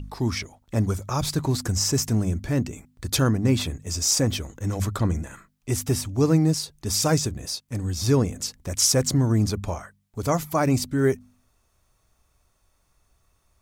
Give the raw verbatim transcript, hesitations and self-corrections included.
crucial. And with obstacles consistently impending, determination is essential in overcoming them. It's this willingness, decisiveness, and resilience that sets Marines apart. With our fighting spirit,